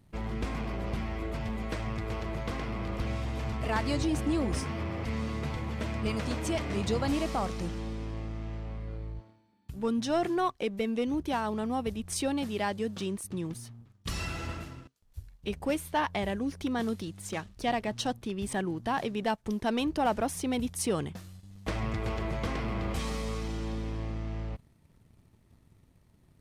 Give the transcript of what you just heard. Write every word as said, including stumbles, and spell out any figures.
Radio Jeans News. Le notizie dei giovani reporter. Buongiorno e benvenuti a una nuova edizione di Radio Jeans News. E questa era l'ultima notizia. Chiara Cacciotti vi saluta e vi dà appuntamento alla prossima edizione.